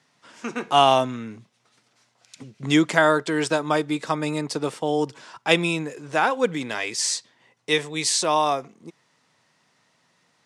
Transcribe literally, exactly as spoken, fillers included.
um, new characters that might be coming into the fold. I mean, that would be nice if we saw